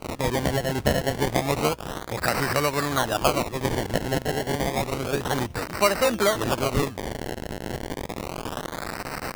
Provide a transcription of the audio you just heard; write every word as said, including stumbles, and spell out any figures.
viene la realidad famoso, pues casi solo con una llamada. Por ejemplo,